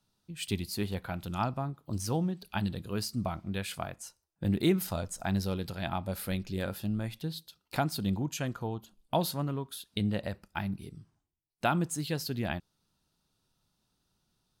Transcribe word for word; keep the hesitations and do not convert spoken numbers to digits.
steht die Zürcher Kantonalbank und somit eine der größten Banken der Schweiz. Wenn du ebenfalls eine Säule drei a bei Frankly eröffnen möchtest, kannst du den Gutscheincode Auswanderlux in der App eingeben. Damit sicherst du dir ein